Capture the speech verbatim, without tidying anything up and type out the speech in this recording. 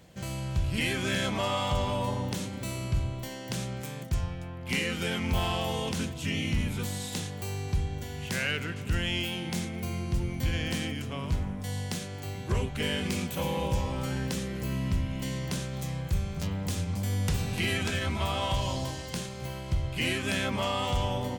Give them all, give them all to Jesus. Shattered dreams, wounded hearts, broken toys. Give them all, give them all.